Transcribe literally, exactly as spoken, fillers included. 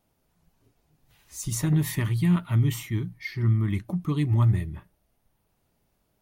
Si ça ne fait rien à Monsieur, je me les couperai moi-même.